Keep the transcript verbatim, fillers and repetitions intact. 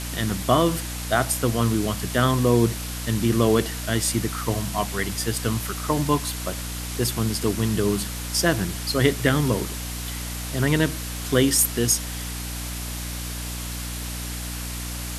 and above, that's the one we want to download, and below it I see the Chrome operating system for Chromebooks, but this one is the Windows seven. So I hit download, and I'm going to place this